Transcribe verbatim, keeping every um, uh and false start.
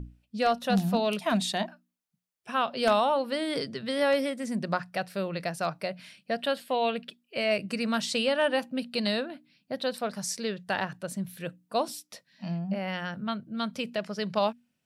Jag tror att mm, folk... Kanske. Ja, och vi, vi har ju hittills inte backat för olika saker. Jag tror att folk eh, grimaserar rätt mycket nu. Jag tror att folk har slutat äta sin frukost. Mm. Eh, man, man tittar på sin partner